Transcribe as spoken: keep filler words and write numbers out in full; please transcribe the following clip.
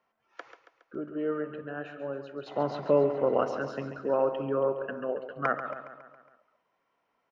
Goodyear International is responsible for licensing throughout Europe and North America.